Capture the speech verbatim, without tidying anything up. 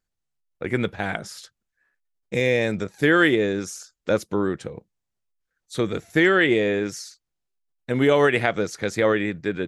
like in the past. And the theory is that's Boruto. So the theory is, and we already have this because he already did a